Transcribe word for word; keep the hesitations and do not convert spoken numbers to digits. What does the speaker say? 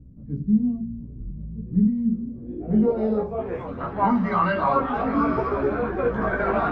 Christina, Willi, Michael, Und die anderen auch.